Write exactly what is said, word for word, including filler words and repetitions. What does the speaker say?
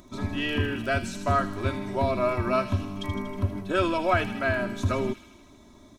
thousand years that sparkling water rushed till the white man stole